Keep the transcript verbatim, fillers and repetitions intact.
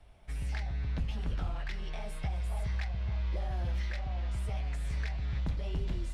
P R E S S, love, sex, ladies.